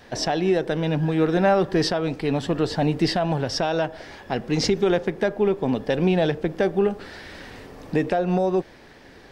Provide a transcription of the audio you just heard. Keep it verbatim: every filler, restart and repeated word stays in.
La salida también es muy ordenada. Ustedes saben que nosotros sanitizamos la sala al principio del espectáculo y cuando termina el espectáculo, de tal modo